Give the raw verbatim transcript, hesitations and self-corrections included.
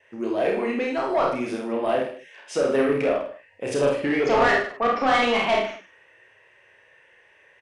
in real life, or you may not want these in real life. So there we go. Instead of hearing so about... So we're, we're planning ahead